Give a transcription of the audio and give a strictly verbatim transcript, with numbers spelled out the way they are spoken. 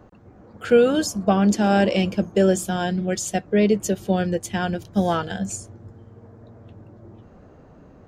Cruz, Bontod and Cabilisan were separated to form the town of Palanas.